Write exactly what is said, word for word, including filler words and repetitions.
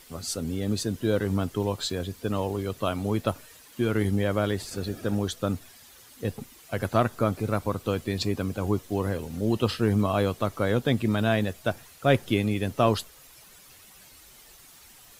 Niemisen työryhmän tuloksia, sitten on ollut jotain muita työryhmiä välissä. Sitten muistan, että aika tarkkaankin raportoitiin siitä, mitä huippu-urheilun muutosryhmä ajoi takaa. Jotenkin mä näin, että kaikkien niiden taustalla